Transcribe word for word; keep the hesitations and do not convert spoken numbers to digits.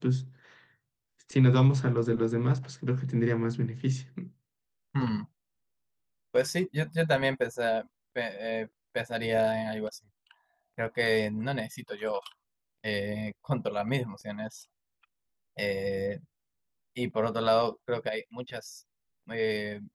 pues si nos vamos a los de los demás, pues creo que tendría más beneficio, ¿no? Hmm, Pues sí, yo, yo también pensa- pe- eh, pensaría en algo así. Creo que no necesito yo eh, controlar mis emociones. eh, y por otro lado, creo que hay muchas eh,